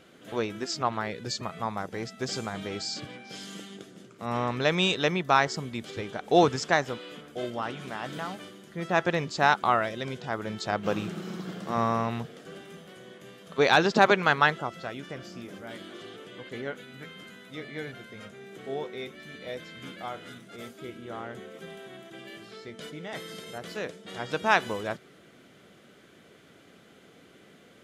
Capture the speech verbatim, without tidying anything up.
Wait, this is not my this is my, not my base. This is my base. Um, let me let me buy some deep slate. Oh, this guy's a. Oh, why are you mad now? Can you type it in chat? All right, let me type it in chat, buddy. Um, wait, I'll just type it in my Minecraft chat. You can see it, right? Okay, here, here, here is the thing. O A T H B R E A K E R sixteen X. That's it. That's the pack, bro. That's